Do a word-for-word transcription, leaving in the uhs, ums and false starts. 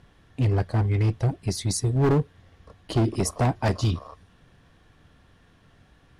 en la camioneta. Estoy seguro que está allí.